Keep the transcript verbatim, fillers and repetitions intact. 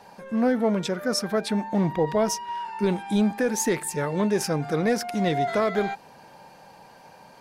Noi vom încerca să facem un popas în intersecția unde se întâlnesc inevitabil